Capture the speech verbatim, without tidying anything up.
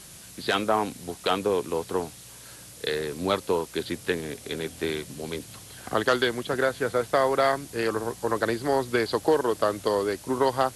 y se andan buscando los otros eh, muertos que existen en este momento. Alcalde, muchas gracias. A esta hora, eh, los organismos de socorro, tanto de Cruz Roja